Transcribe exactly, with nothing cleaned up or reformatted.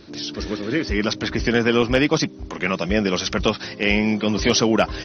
Por supuesto que sí, seguir las prescripciones de los médicos y, ¿por qué no, también de los expertos en conducción segura.